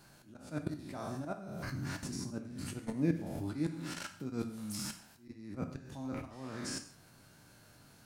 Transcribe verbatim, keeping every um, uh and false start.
la famille cardinale, c'est ce qu'on a dit toute la journée pour en rire, euh, et va peut-être prendre la parole avec ça.